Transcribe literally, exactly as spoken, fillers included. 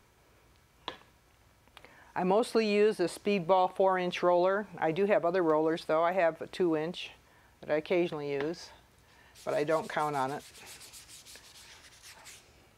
I mostly use a Speedball four inch roller. I do have other rollers though. I have a two inch that I occasionally use, but I don't count on it.